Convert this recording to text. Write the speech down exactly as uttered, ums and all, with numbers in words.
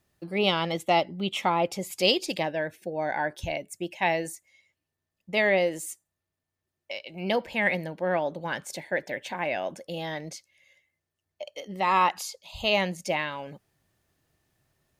agree on is that we try to stay together for our kids, because there is no parent in the world wants to hurt their child. And that hands down